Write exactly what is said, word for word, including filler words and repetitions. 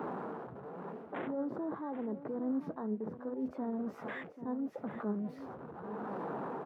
He also had an appearance on Discovery Channel's "Sons of Guns".